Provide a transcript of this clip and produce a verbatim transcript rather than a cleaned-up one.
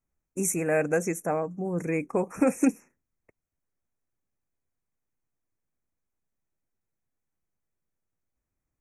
Y sí, la verdad sí estaba muy rico.